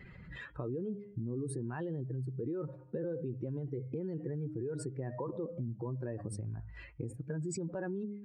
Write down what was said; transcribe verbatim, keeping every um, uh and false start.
Fabioni no luce mal en el tren superior, pero definitivamente en el tren inferior se queda corto en contra de Josema. Esta transición para mí